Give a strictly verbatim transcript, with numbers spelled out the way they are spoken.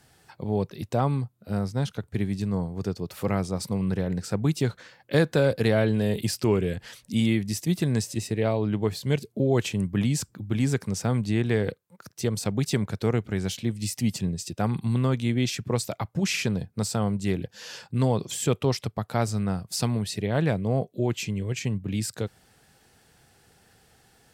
Вот, и там, знаешь, как переведено вот эта вот фраза, основана на реальных событиях, это реальная история. И в действительности сериал «Любовь и смерть» очень близк, близок, на самом деле, к тем событиям, которые произошли в действительности. Там многие вещи просто опущены на самом деле, но все то, что показано в самом сериале, оно очень и очень близко.